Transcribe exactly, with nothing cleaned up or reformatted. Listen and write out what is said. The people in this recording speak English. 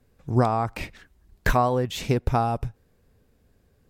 rock, college hip-hop,